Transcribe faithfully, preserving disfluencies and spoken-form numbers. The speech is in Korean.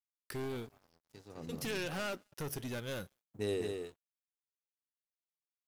그 힌트를 하나 더 드리자면 네.